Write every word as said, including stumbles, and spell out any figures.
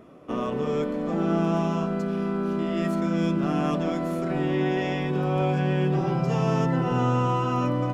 Alle kwaad, geef genadig vrede in onze dagen.